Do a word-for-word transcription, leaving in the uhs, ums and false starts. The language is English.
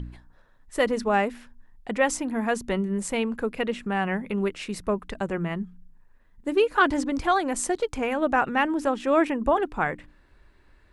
said his wife, addressing her husband in the same coquettish manner in which she spoke to other men. "The Vicomte has been telling us such a tale about Mademoiselle Georges and Bonaparte."